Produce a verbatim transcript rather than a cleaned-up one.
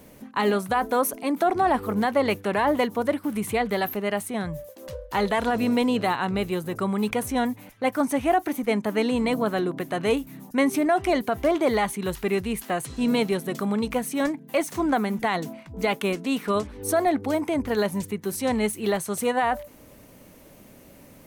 a los datos en torno a la jornada electoral del Poder Judicial de la Federación. Al dar la bienvenida a medios de comunicación, la consejera presidenta del I N E, Guadalupe Tadei, mencionó que el papel de las y los periodistas y medios de comunicación es fundamental, ya que, dijo, son el puente entre las instituciones y la sociedad